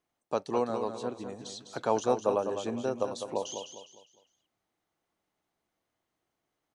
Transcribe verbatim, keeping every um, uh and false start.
Patrona dels jardiners a causa de la llegenda de les flors.